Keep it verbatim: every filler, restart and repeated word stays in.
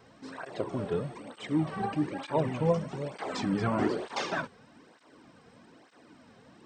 살짝 홀드. 지금 느낌 괜찮아. 어, 좋아, 좋아. 지금 이상하지?